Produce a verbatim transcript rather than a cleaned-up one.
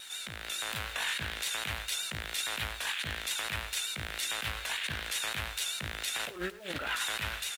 Colunga.